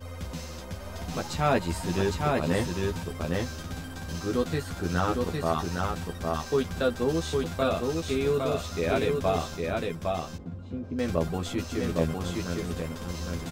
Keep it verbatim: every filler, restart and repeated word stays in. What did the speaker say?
まあ、チャージするとかね、するとかね、グロテスクなとか、こういった動詞とか形容動詞であれば、新規メンバー募集中みたいな感じなんです。